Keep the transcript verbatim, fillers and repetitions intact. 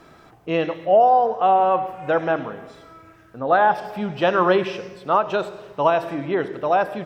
in all of their memories. In the last few generations, not just the last few years, but the last few